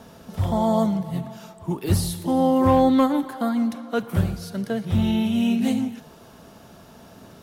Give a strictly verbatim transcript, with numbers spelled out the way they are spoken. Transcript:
upon him, who is for all mankind a grace and a healing.